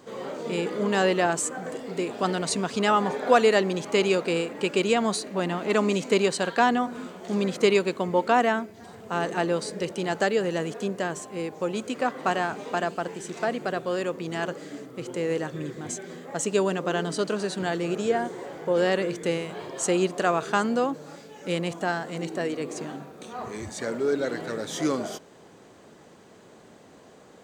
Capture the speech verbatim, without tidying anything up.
Eh, una de las, de, cuando nos imaginábamos cuál era el ministerio que, que queríamos, bueno, era un ministerio cercano, un ministerio que convocara a, a los destinatarios de las distintas eh, políticas para, para participar y para poder opinar este, de las mismas. Así que bueno, para nosotros es una alegría poder este, seguir trabajando en esta, en esta dirección. Eh, se habló de la restauración.